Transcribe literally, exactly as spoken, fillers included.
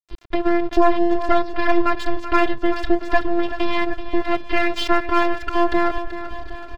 They were enjoying themselves very much in spite of their twin suddenly began, who had very sharp eyes, called out.